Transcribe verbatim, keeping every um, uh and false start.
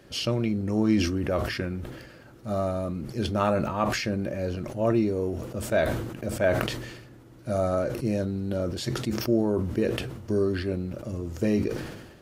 Sony noise reduction um, is not an option as an audio effect, effect uh, in uh, the sixty-four bit version of Vega.